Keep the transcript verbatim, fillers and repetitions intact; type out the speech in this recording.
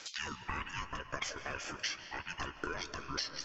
Hòstia, mania de personatges, a mi del cos de gossos.